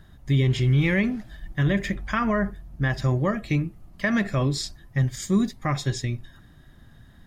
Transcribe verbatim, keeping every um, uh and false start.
The engineering, electric power, metalworking, chemicals, and food processing